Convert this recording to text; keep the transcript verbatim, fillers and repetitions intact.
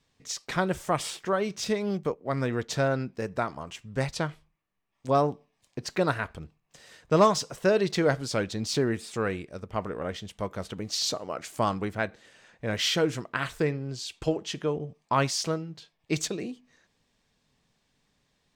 It's kind of frustrating, but when they return, they're that much better. Well, it's going to happen. The last thirty-two episodes in Series three of the Public Relations Podcast have been so much fun. We've had, you know, shows from Athens, Portugal, Iceland, Italy.